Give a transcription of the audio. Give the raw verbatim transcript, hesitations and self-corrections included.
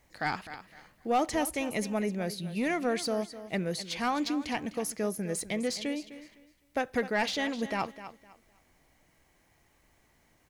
craft. Well testing is one of the most universal and most challenging technical skills in this industry, but progression without